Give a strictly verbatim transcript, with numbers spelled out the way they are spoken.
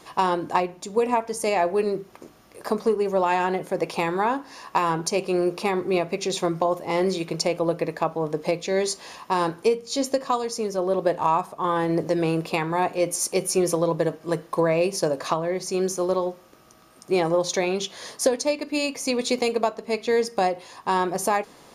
Um, I would have to say I wouldn't completely rely on it for the camera. Um, taking cam you know, pictures from both ends, you can take a look at a couple of the pictures. Um, it's just the color seems a little bit off on the main camera. It's it seems a little bit of like gray, so the color seems a little you know a little strange. So take a peek, see what you think about the pictures. But um, aside